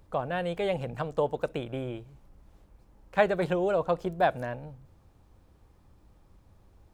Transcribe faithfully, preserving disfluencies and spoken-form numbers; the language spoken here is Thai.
ก่อนหน้านี้ก็ยังเห็นทำตัวปกติดีใครจะไปรู้หรอเขาคิดแบบนั้น